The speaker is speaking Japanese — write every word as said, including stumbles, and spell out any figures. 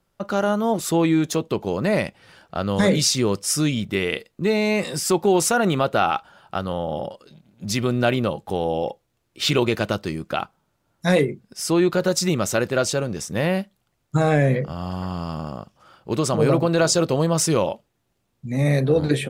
からのそういうちょっとこうね、あの、はい、意思を継いで、で、そこをさらにまた、あの、自分なりのこう、広げ方というか、はい。そういう形で今されてらっしゃるんですね。はい。ああ、お父さんも喜んでらっしゃると思いますよ。ねえ、どうでしょ